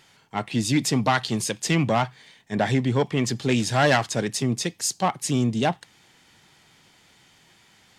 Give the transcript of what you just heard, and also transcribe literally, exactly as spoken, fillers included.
acquisiting back in September, and that he'll be hoping to place high after the team takes part in the up.